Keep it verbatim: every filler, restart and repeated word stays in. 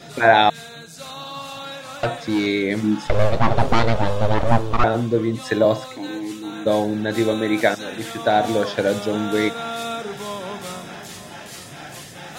quando vinse l'Oscar mandò un nativo americano a rifiutarlo, c'era John Wayne